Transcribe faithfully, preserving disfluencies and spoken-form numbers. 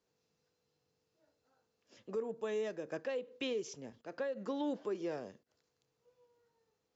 группа эго, какая песня, какая глупая.